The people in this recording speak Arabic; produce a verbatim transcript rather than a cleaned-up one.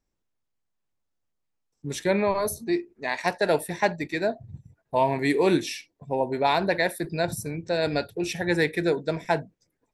المشكله ان هو اصلا يعني حتى لو في حد كده، هو ما بيقولش، هو بيبقى عندك عفة نفس ان انت ما تقولش حاجه زي كده قدام حد.